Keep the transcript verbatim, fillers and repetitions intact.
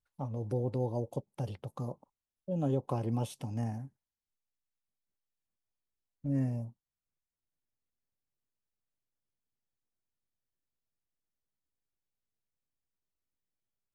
あの、暴動が起こったりとか、そういうのはよくありましたね。ええ、